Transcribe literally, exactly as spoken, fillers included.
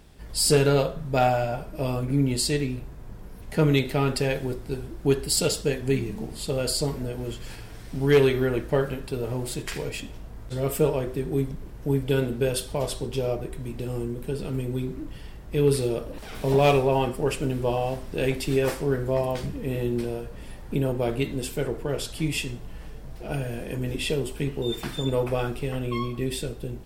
set up by uh, Union City coming in contact with the with the suspect vehicle. So that's something that was really, really pertinent to the whole situation. I felt like that we we've done the best possible job that could be done, because I mean we it was a a lot of law enforcement involved. The A T F were involved, and uh, you know, by getting this federal prosecution, uh, I mean it shows people if you come to Old Bine County and you do something,